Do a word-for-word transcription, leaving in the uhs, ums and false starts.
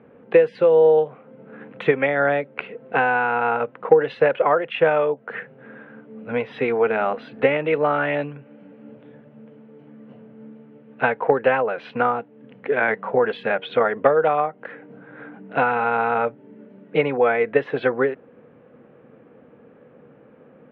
thistle, turmeric, uh, cordyceps, artichoke. Let me see what else. Dandelion, uh, cordalis, not uh, cordyceps. Sorry, burdock. Uh, anyway, this is a rich.